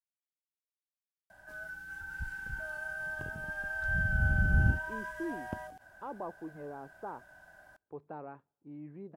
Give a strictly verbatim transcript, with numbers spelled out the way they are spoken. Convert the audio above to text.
Isii agbakwunyere asaa pụtara iri